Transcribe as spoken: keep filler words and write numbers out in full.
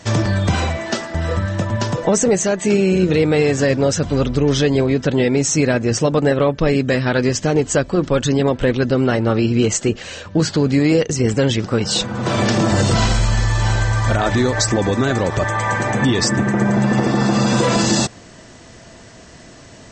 osam je sati, vrijeme je za jednosatno druženje u jutarnjoj emisiji Radio Slobodna Evropa i B H radio stanica koju počinjemo pregledom najnovijih vijesti. U studiju je Zvijezdan Živković. Radio Slobodna Evropa. Vijesti.